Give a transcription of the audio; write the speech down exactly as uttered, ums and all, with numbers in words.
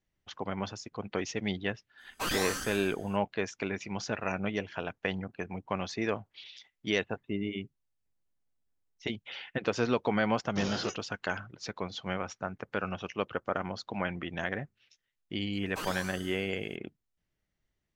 los comemos así con todo y semillas, que es el uno que es que le decimos serrano y el jalapeño, que es muy conocido. Y es así, sí. Entonces lo comemos también nosotros acá, se consume bastante, pero nosotros lo preparamos como en vinagre y le ponen allí